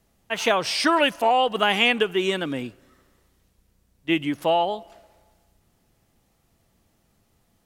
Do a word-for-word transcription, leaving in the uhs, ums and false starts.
I shall surely fall by the hand of the enemy. Did you fall?